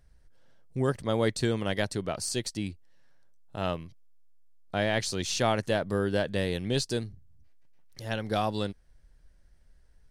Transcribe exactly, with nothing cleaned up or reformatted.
worked my way to him, and I got to about sixty. Um, I actually shot at that bird that day and missed him. Had him gobbling.